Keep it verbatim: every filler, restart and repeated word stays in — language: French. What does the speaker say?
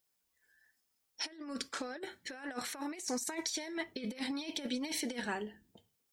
Helmut Kohl peut alors former son cinquième et dernier cabinet fédéral.